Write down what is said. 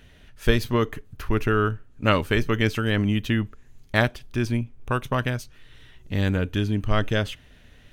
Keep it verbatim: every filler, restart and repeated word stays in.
Facebook, Twitter, no, Facebook, Instagram, and YouTube at Disney Parks Podcast and uh, Disney Podcast.